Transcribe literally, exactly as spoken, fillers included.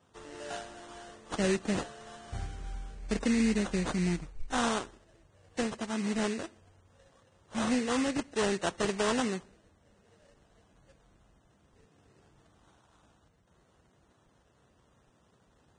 Chavita, ¿por qué me miras de ese modo? Ah, ¿te estaba mirando? Ay, no me di cuenta, perdóname.